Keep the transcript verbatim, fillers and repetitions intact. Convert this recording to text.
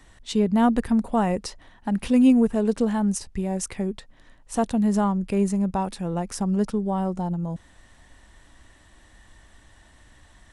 She had now become quiet, and clinging with her little hands to Pierre's coat, sat on his arm gazing about her like some little wild animal.